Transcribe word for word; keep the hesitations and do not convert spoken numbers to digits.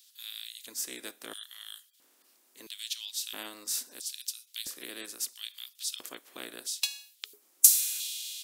Uh, you can see that there are individual sounds. It's, it's a, basically it is a sprite map. So if I play this,